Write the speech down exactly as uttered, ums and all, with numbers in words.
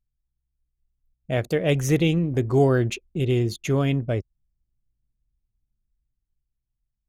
After exiting the gorge it is joined by